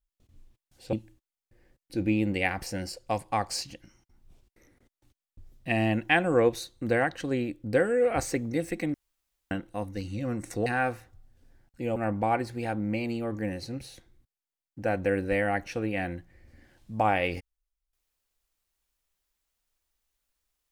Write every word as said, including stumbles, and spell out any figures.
So to be in the absence of oxygen. And anaerobes, they're actually, they're a significant component of the human flora. We have, you know, in our bodies, we have many organisms that they're there actually, and by